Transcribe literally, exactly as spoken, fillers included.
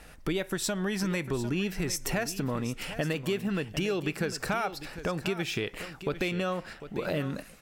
But yet for some reason they believe his testimony and they give him a deal because cops don't give a shit. What they know, and